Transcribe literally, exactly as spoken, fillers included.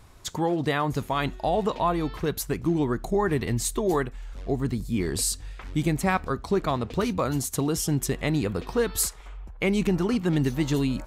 Scroll down to find all the audio clips that Google recorded and stored over the years. You can tap or click on the play buttons to listen to any of the clips, and you can delete them individually